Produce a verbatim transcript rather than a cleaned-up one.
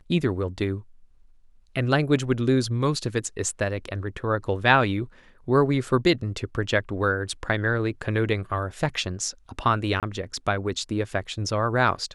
Either will do. And language would lose most of its aesthetic and rhetorical value were we forbidden to project words primarily connoting our affections upon the objects by which the affections are aroused.